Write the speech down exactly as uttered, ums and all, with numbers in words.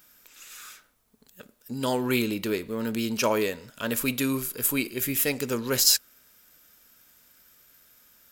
not really do it. We want to be enjoying. And if we do, if we if we think of the risk